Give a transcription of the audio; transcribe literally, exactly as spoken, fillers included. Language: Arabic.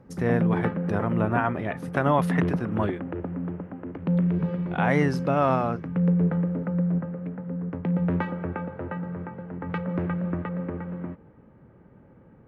ستال، واحد رملة ناعمة، يعني في تنوع في حتة المية. عايز بقى